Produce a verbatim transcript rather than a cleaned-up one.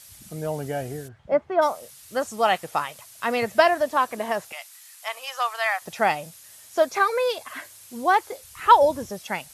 I'm the only guy here. It's the only, this is what I could find. I mean, it's better than talking to Heskett, and he's over there at the train. So tell me, what, how old is this train?